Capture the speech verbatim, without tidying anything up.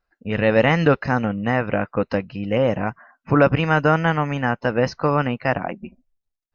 Il reverendo Canon Nevra Cotaghilera fu la prima donna nominata vescovo nei Caraibi.